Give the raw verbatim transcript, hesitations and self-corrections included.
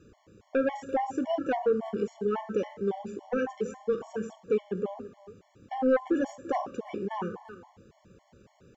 A responsible government is one that knows what is not sustainable and will put a stop to it now.